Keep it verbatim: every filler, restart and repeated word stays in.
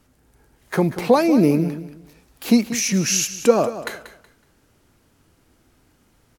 Complaining keeps you stuck.